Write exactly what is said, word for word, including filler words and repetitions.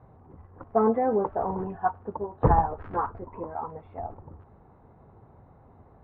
Sandra was the only Huxtable child not to appear on the show.